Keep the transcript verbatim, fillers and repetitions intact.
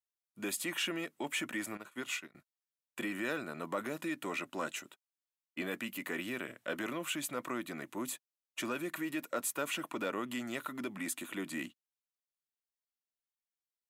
достигшими общепризнанных вершин. Тривиально, но богатые тоже плачут. И на пике карьеры, обернувшись на пройденный путь, человек видит отставших по дороге некогда близких людей.